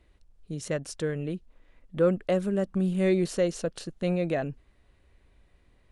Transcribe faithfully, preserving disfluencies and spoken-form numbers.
he said sternly. "Don't ever let me hear you say such a thing again."